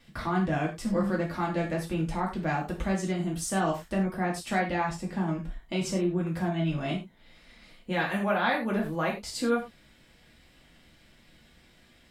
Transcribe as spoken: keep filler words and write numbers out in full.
conduct mm-hmm. or for the conduct that's being talked about. The president himself, Democrats tried to ask to come, and he said he wouldn't come anyway. Yeah, and what I would have liked to have